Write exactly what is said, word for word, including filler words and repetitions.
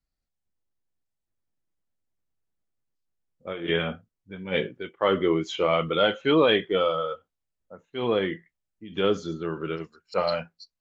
Oh yeah, they might they probably go with Shy, but I feel like uh I feel like he does deserve it over Shy.